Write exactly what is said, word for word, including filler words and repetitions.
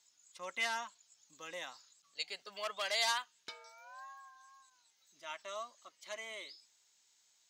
छोटिया बड़िया लेकिन तुम और बड़े आ जाटो अक्षरे